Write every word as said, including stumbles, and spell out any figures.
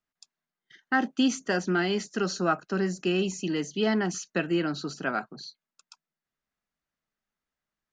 Artistas, maestros o actores gays y lesbianas perdieron sus trabajos.